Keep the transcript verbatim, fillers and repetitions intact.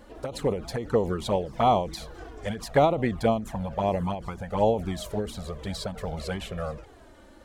That's what a takeover is all about. And it's got to be done from the bottom up. I think all of these forces of decentralization are